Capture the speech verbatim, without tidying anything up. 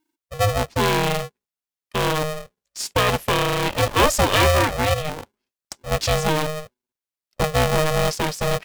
Google Play, um, Spotify, and also iHeartRadio, which is a, a big one of resource in the